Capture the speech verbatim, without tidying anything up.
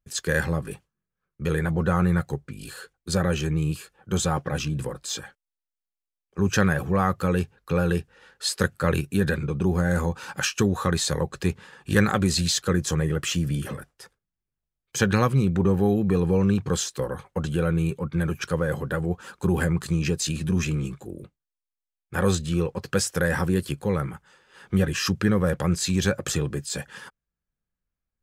Lidské hlavy byly nabodány na kopích, zaražených do zápraží dvorce. Lučané hulákali, kleli, strkali jeden do druhého a šťouchali se lokty, jen aby získali co nejlepší výhled. Před hlavní budovou byl volný prostor, oddělený od nedočkavého davu kruhem knížecích družiníků. Na rozdíl od pestré havěti kolem měli šupinové pancíře a přilbice